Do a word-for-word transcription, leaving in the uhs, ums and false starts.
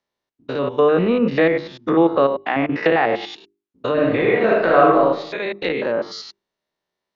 The burning jets broke up and crashed, but hit the crowd of spectators.